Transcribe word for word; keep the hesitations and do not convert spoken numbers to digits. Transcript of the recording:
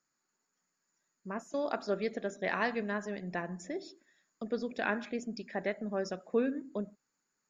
Massow absolvierte das Realgymnasium in Danzig und besuchte anschließend die Kadettenhäuser Kulm und